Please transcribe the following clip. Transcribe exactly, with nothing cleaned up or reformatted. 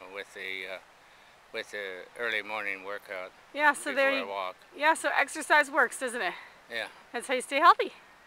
with the uh, with the early morning workout. Yeah, so there you walk. Yeah, so exercise works, doesn't it? Yeah. That's how you stay healthy.